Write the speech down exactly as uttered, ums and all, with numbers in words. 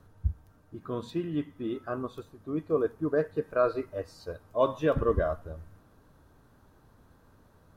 I consigli P hanno sostituito le più vecchie frasi S, oggi abrogate.